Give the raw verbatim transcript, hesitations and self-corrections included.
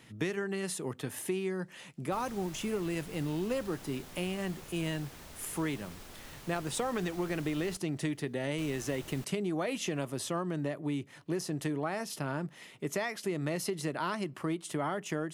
bitterness or to fear. God wants you to live in liberty and in freedom. Now, the sermon that we're going to be listening to today is a continuation of a sermon that we listened to last time. It's actually a message that I had preached to our church